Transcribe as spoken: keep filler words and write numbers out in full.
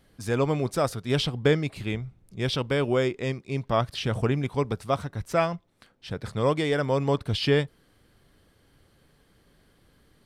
זה לא ממוצע, זאת אומרת, יש הרבה מקרים, יש הרבה אירועי אימפקט שיכולים לקרות בטווח הקצר, שהטכנולוגיה יהיה לה מאוד מאוד קשה